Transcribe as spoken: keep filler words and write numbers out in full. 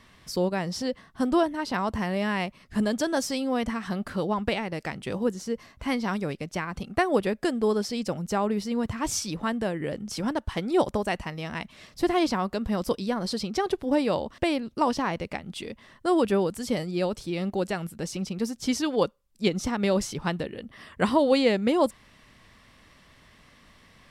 所感是很多人他想要谈恋爱，可能真的是因为他很渴望被爱的感觉，或者是他很想要有一个家庭，但我觉得更多的是一种焦虑，是因为他喜欢的人喜欢的朋友都在谈恋爱，所以他也想要跟朋友做一样的事情，这样就不会有被落下来的感觉。那我觉得我之前也有体验过这样子的心情，就是其实我眼下没有喜欢的人，然后我也没有